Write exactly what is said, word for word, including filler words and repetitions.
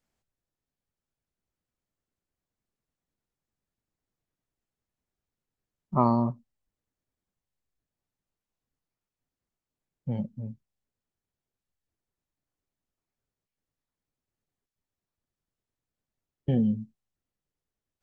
Ờ. Ừ, ừ. Ừ.